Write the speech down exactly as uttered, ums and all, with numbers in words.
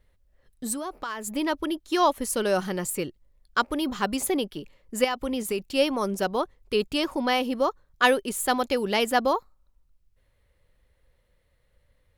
যোৱা পাঁচ দিন আপুনি কিয় অফিচলৈ অহা নাছিল? আপুনি ভাবিছে নেকি যে আপুনি যেতিয়াই মন যাব তেতিয়াই সোমাই আহিব আৰু ইচ্ছামতে ওলাই যাব?